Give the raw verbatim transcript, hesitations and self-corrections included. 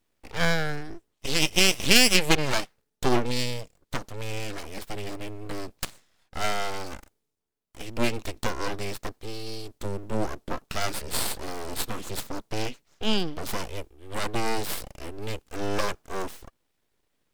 uh, he, he, he even like told me, talk to me like yesterday, I mean, uh, uh, he's doing TikTok all this, tapi to do a podcast is uh, it's not his forte. Mm. It's like it rather uh, need a lot of